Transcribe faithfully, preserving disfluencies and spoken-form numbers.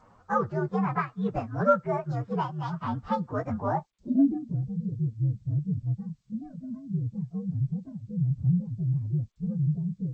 澳洲、加拿大、日本、摩洛哥、纽西兰、南韩、泰国等国。其中中国在这个条件开放，只要双方也在欧盟开放，就能同样被纳入。不过名单是